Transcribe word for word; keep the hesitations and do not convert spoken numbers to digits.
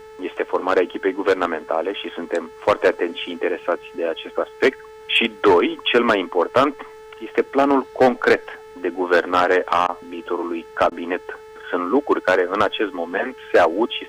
este formarea echipei guvernamentale și suntem foarte atenți și interesați de acest aspect. Și doi, cel mai important, este planul concret de guvernare a viitorului cabinet. Sunt lucruri care în acest moment se aud și